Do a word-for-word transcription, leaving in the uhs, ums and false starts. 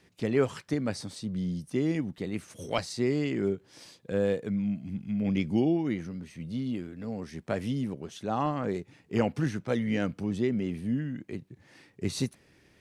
qui allait heurter ma sensibilité ou qui allait froisser euh, euh, mon ego. Et je me suis dit, euh, non, je ne vais pas vivre cela. Et, et en plus, je ne vais pas lui imposer mes vues. Et, et c'est...